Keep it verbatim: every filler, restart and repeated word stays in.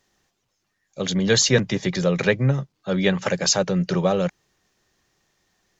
Els millors científics del regne havien fracassat en trobar la